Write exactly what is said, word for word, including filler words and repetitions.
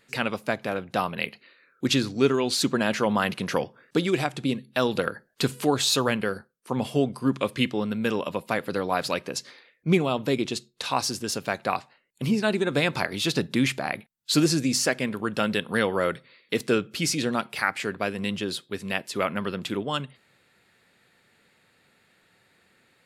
kind of effect out of dominate, which is literal supernatural mind control. But you would have to be an elder to force surrender from a whole group of people in the middle of a fight for their lives like this. Meanwhile, Vega just tosses this effect off. And he's not even a vampire, he's just a douchebag. So this is the second redundant railroad. If the P Cs are not captured by the ninjas with nets who outnumber them two to one,